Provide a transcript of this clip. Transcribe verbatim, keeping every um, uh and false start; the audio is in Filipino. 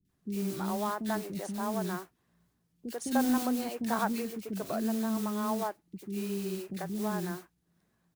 Mm, kung Maawatan iti asawa na, ket tan naman nga ikahabilin iti kabaanan na nga mangawat iti kadwa na.